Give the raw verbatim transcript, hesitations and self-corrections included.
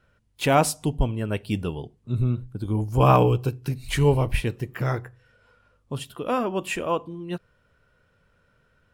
час тупо мне накидывал. Угу. Я такой, вау, это ты чё вообще, ты как? Он такой, а, вот, чё, а вот мне...